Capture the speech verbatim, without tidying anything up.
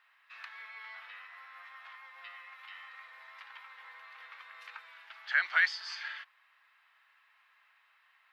Ten paces.